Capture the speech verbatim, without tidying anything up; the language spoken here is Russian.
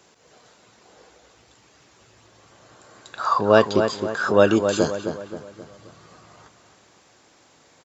Хватит хвалиться.